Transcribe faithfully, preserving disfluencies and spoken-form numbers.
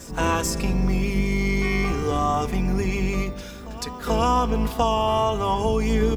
asking me lovingly to come and follow you.